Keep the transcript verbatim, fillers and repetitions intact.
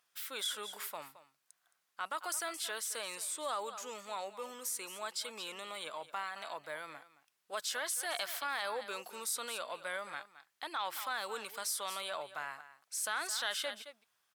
free srogu fam. Abakosam kyerɛ sɛ nsuo a woduru ho a wobehunu sɛ mu akyɛ mienu no yɛ ɔbaa ne ɔbarima. Wɔkyerɛ sɛ ɛfa a ɛwɔ benkum so no yɛ ɔbarima, ɛna ɔfa a ɛwɔ nifa so no yɛ ɔbaa. Saa nsrahwɛ